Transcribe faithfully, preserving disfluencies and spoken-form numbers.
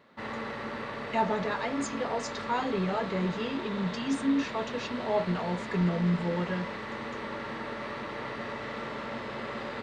Er war der einzige Australier, der je in diesen schottischen Orden aufgenommen wurde.